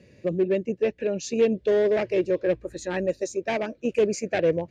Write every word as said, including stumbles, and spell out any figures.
dos mil veintitrés, pero sí en todo aquello que los profesionales necesitaban y que visitaremos